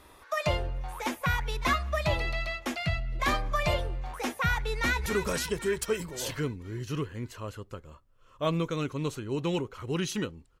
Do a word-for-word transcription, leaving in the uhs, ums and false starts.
Pulim, cê sabe dar um pulinho. Dá um pulinho, cê sabe nadar. 주로 가시게 될 터이고. 지금 의주로 행차하셨다가 압록강을 건너서 요동으로 가버리시면